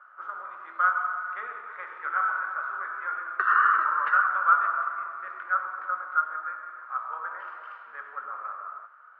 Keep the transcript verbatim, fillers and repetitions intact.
municipal que gestionamos estas subvenciones, que por lo tanto va destinado fundamentalmente a jóvenes de Fuenlabrada.